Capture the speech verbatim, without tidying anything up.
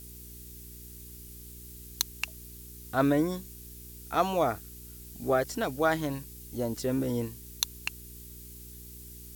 Amanyi amwa Boachina Boahen Yanchremeyin.